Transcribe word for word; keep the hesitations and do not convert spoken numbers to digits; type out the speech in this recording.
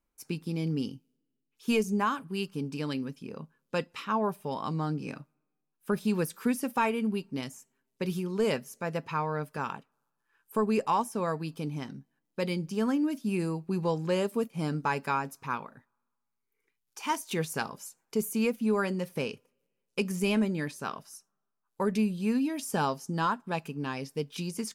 speaking in me. He is not weak in dealing with you, but powerful among you. For he was crucified in weakness, but he lives by the power of God. For we also are weak in him, but in dealing with you, we will live with him by God's power. Test yourselves to see if you are in the faith. Examine yourselves. Or do you yourselves not recognize that Jesus